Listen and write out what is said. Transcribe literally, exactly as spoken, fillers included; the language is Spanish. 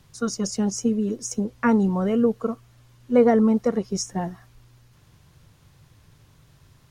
Asociación civil sin ánimo de lucro legalmente registrada.